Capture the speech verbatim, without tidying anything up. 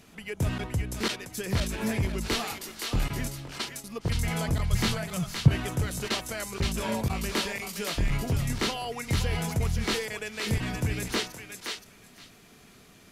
Be another, be another, headed to heaven, hanging with Block. He's, he's looking at me like I'm a slanger, making threats to my family, dog. I'm in danger. Who do you call when these agents want you dead and they hit you in a